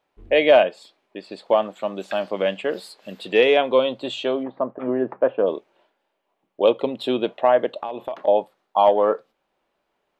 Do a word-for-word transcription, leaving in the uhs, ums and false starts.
Hey guys, this is Juan from Design for Ventures, and today I'm going to show you something really special. Welcome to the private alpha of our